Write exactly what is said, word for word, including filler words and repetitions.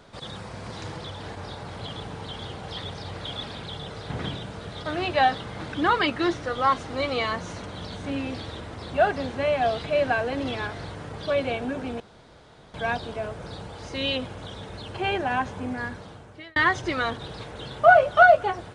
Amiga, no me gustan las líneas. Si yo deseo que la línea puede moverme rápido. Sí. Qué lástima. Qué lástima. ¡Uy, oiga!